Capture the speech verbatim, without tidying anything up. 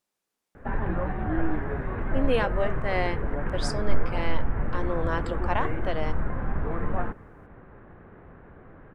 Quindi a volte persone che hanno un altro carattere